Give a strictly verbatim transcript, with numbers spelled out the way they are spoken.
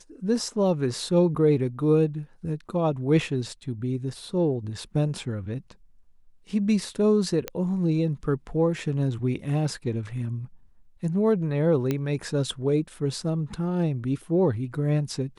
This love is so great a good that God wishes to be the sole dispenser of it. He bestows it only in proportion as we ask it of Him, and ordinarily makes us wait for some time before He grants it.